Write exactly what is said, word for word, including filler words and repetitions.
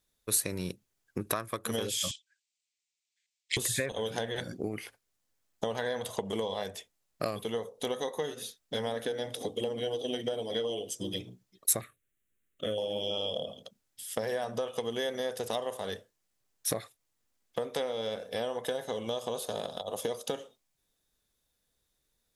بص يعني، تعال نفكر في ده سوا. ماشي. انت بص، شايف؟ اول حاجه قول. اول حاجه هي متقبلاه عادي. اه. بتقول له قلت لك اه كويس، يعني معنى كده ان هي متقبلاه من غير ما تقول لك بقى انا مجابه ولا مش مجابه. صح. آه. فهي عندها القابليه ان هي تتعرف عليه. صح. فانت يعني انا مكانك هقول لها خلاص اعرفيه اكتر.